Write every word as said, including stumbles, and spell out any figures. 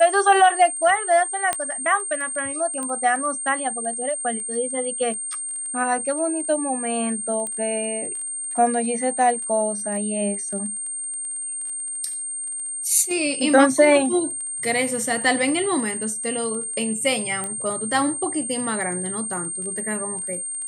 esos son los recuerdos, esas son las cosas, dan pena, pero al mismo tiempo te da nostalgia, porque tú recuerdas y tú dices de que, ay, qué bonito momento, que cuando yo hice tal cosa y eso. Sí, y más Entonces, cuando tú creces, o sea, tal vez en el momento si te lo enseñan, cuando tú estás un poquitín más grande, no tanto, tú te quedas como que,